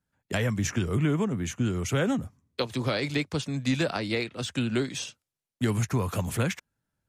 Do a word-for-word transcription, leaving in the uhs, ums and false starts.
Ja, jamen, vi skyder jo ikke løberne, vi skyder jo svanderne. Jo, du kan ikke ligge på sådan en lille areal og skyde løs. Jo, hvis du har camouflage.